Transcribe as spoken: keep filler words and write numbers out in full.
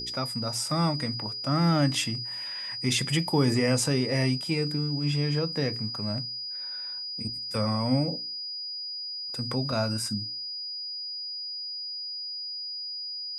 da fundação, que é importante, esse tipo de coisa. E essa aí, é aí que entra o engenheiro geotécnico, né? Então, tô empolgado, assim.